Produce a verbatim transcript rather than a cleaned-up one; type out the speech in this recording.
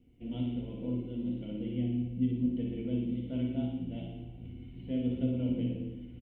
المنطقة الأردن السعودية دي تكون تدريبات مشتركة، لا بسبب الخبرة وكده.